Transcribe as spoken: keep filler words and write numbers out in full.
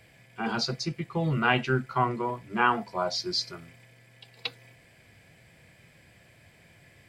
and has a typical Niger-Congo noun class system.